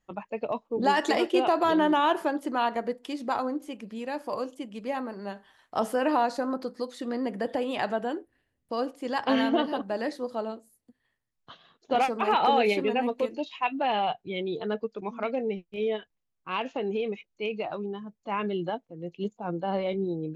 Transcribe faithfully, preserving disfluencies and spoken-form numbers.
فبحتاج اخرج لا وكده تلاقيكي ف طبعا، انا يعني. عارفة انت ما عجبتكيش بقى وانت كبيرة، فقلتي تجيبيها من قصرها عشان ما تطلبش منك ده تاني ابدا. فقلتي لا انا اعملها ببلاش وخلاص، عشان ما بصراحة اه يطلبش يعني انا ما منك كده. كنتش حابة. يعني انا كنت محرجة ان هي عارفة ان هي محتاجة قوي انها تعمل ده، كانت لسه عندها يعني